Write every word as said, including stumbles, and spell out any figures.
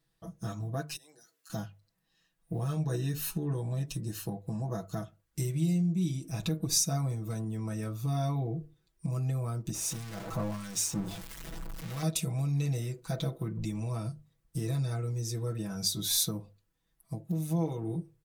amubakenga. Wambwa yeefuula omwetegefu okumubaka. Ebyembi ate ku ssaawa envannyuma yavaawo munne Wampisi ng'akka wansi. Bw'atyo munne ne yekkata ku ddimwa era n'alumizibwa bya nsusso. Okuva olwo